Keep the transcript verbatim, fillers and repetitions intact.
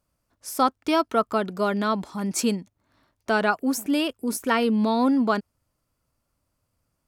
सत्य प्रकट गर्न भन्छिन्, तर उसले उसलाई मौन बनाउन।